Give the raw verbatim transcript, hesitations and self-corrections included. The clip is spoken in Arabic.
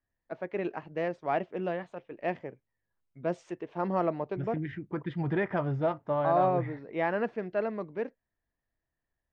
فاكر الاحداث وعارف ايه اللي هيحصل في الاخر، بس تفهمها لما بس تكبر. مش كنتش مدركها بالظبط، اه يا اه لهوي. بز... يعني انا فهمتها لما كبرت.